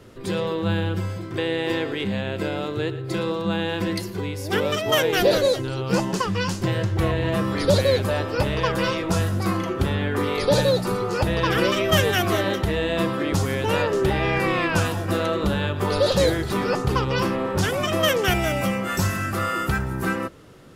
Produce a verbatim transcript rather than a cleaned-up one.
Little lamb, Mary had a little lamb, its fleece was white as snow. And everywhere that Mary went, Mary went, Mary went, and everywhere that Mary went, the lamb was sure to go.